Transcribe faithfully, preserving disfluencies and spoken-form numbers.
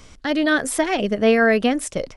I do not say that they are against it.